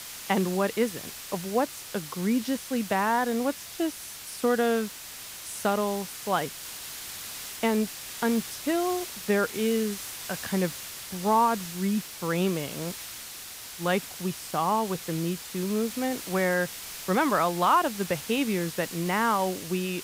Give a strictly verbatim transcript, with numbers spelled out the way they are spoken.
and what isn't, of what's egregiously bad and what's just sort of subtle slights. And until there is a kind of broad reframing, like we saw with the Me Too movement, where, remember, a lot of the behaviors that now we